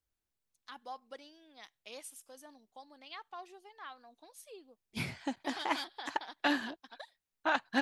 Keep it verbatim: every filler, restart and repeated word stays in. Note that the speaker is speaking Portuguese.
Abobrinha, essas coisas eu não como nem a pau Juvenal, não consigo.